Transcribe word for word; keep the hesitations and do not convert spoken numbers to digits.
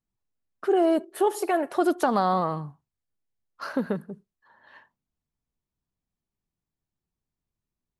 그래, 수업 시간에 터졌잖아.